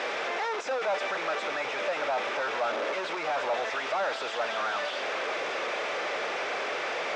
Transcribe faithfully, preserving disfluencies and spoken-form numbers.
And so that's pretty much the major thing about the third run, is we have level three viruses running around.